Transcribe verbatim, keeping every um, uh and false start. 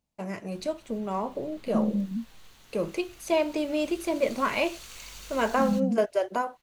Chẳng hạn ngày trước chúng nó cũng kiểu Ừm. kiểu thích xem ti vi, thích xem điện thoại ấy. Nhưng mà tao Ừm. dần dần tao